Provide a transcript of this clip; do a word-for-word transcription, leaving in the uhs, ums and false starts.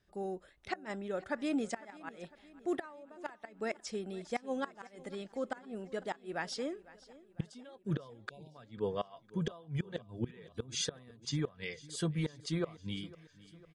ကိုထပ်မံပြီးတော့ထွက်ပြေးနေကြရပါတယ်ပူတာအိုဘက်ကတိုက်ပွဲအခြေအနေရန်ကုန်ကရတဲ့သတင်းကိုသားညုံပြောပြပေးပါရှင်မြကြီးနားပူတာအိုကားမကြီးပေါ်ကပူတာအိုမြို့နဲ့မဝေးတဲ့လုံရှာရန်ကြီးရွာနဲ့စွန်ပီယန်ကြီးရွာနီး